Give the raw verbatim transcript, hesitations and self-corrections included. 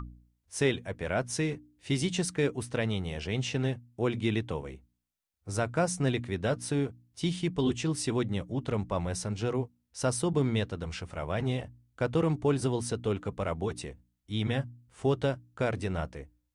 Цель операции – физическое устранение женщины Ольги Литовой. Заказ на ликвидацию Тихий получил сегодня утром по мессенджеру с особым методом шифрования, которым пользовался только по работе: имя, фото, координаты,